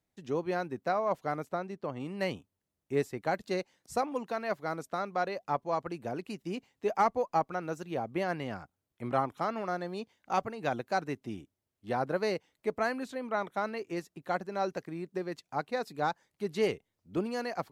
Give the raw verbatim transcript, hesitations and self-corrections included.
ਜੋ ਬਿਆਨ ਦਿੱਤਾ ਉਹ ਅਫਗਾਨਿਸਤਾਨ ਦੀ ਤੋਹੀਨ ਨਹੀਂ। ਇਸ ਇਕੱਠ 'ਚ ਸਭ ਮੁਲਕਾਂ ਨੇ ਅਫਗਾਨਿਸਤਾਨ ਬਾਰੇ ਆਪੋ ਆਪਣੀ ਗੱਲ ਕੀਤੀ ਤੇ ਆਪੋ ਆਪਣਾ ਨਜ਼ਰੀਆ ਬਿਆਨਿਆ। ਇਮਰਾਨ ਖਾਨ ਹੋਣਾ ਨੇ ਵੀ ਆਪਣੀ ਗੱਲ ਕਰ ਦਿੱਤੀ। ਯਾਦ ਰਵੇ ਕਿ ਪ੍ਰਾਈਮ ਮਿਨਿਸਟਰ ਇਮਰਾਨ ਖਾਨ ਨੇ ਇਸ ਇਕੱਠ ਦੇ ਨਾਲ ਤਕਰੀਰ ਦੇ ਵਿੱਚ ਆਖਿਆ ਸੀਗਾ ਕਿ ਜੇ ਦੁਨੀਆ ਨੇ